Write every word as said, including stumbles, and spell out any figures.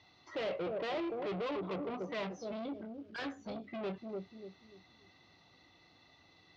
C'est et tel que d'autres concerts suivent, ainsi qu'une